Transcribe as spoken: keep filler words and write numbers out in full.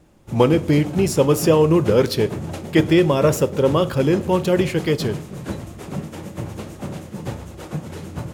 મને પેટની સમસ્યાઓનો ડર છે કે તે મારા સત્રમાં ખલેલ પહોંચાડી શકે છે.